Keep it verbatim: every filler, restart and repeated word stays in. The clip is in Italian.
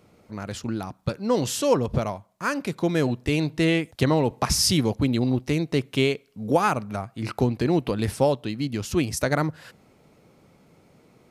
tornare sull'app. Non solo però, anche come utente, chiamiamolo passivo, quindi un utente che guarda il contenuto, le foto, i video su Instagram,